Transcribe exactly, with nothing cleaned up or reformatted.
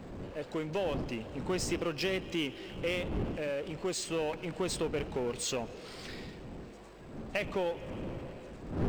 coinvolti in questi progetti e eh, in questo, in questo percorso. Ecco,